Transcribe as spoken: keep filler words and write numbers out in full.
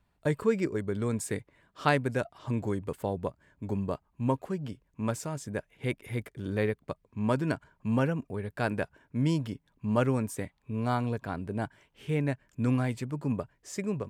ꯑꯩꯈꯣꯏꯒꯤ ꯑꯣꯏꯕ ꯂꯣꯟꯁꯦ ꯍꯥꯏꯕꯗ ꯍꯪꯒꯣꯏꯕ ꯐꯥꯎꯕꯒꯨꯝꯕ ꯃꯈꯣꯏꯒꯤ ꯃꯁꯥꯁꯤꯗ ꯍꯦꯛ ꯍꯦꯛ ꯂꯩꯔꯛꯄ ꯃꯗꯨꯅ ꯃꯔꯝ ꯑꯣꯏꯔꯀꯥꯟꯗ ꯃꯤꯒꯤ ꯃꯔꯣꯟꯁꯦ ꯉꯥꯡꯂꯀꯥꯟꯗꯅ ꯍꯦꯟꯅ ꯅꯨꯡꯉꯥꯏꯖꯕꯒꯨꯝꯕ ꯁꯤꯒꯨꯝꯕ